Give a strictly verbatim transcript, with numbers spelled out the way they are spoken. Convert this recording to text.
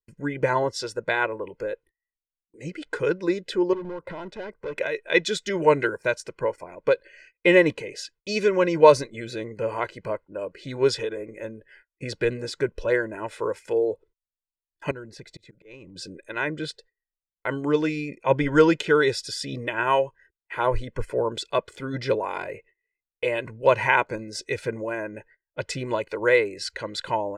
rebalances the bat a little bit, maybe could lead to a little more contact. Like, I, I just do wonder if that's the profile. But in any case, even when he wasn't using the hockey puck nub, he was hitting, and he's been this good player now for a full one hundred sixty-two games. And, and I'm just, I'm really, I'll be really curious to see now how he performs up through July and what happens if and when a team like the Rays comes calling